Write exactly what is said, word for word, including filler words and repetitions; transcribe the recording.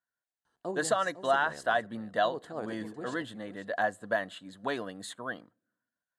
Oh, The yes, sonic also blast I'd been dealt with originated as the Banshee's wailing scream.